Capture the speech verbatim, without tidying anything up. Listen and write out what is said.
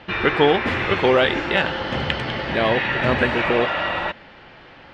We're cool. We're cool, right? Yeah. No, I don't think we're cool.